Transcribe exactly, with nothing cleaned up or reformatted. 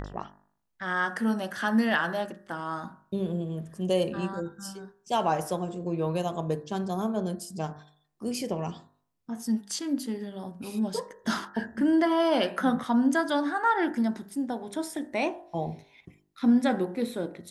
좋아. 아, 그러네. 간을 안 해야겠다. 응, 응, 응. 근데 이거 아, 진짜 맛있어가지고 여기다가 맥주 한잔 하면은 진짜 끝이더라. 아, 진짜 침 질질 나. 너무 맛있겠다. 근데 그냥 감자전 하나를 그냥 부친다고 쳤을 때 어. 감자 몇 개 써야 되지?